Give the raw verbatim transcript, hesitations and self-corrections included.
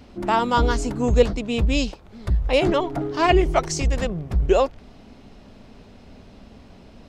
Tama nga si Google T V B. Ayan o, Halifax City built